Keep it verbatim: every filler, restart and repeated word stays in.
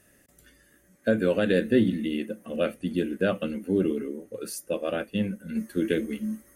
Ad uɣaleɣ d agellid ɣef tgelda n Bururu s teɣratin n tulawin.